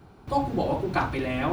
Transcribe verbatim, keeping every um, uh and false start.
ก็กูบอกว่ากูกลับไปแล้ว